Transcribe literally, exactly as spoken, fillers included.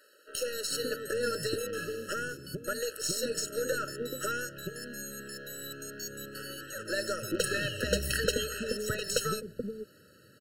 Cash in the building, huh? My nigga six, what up, huh? Let go, bad, bad feeling, French fruit.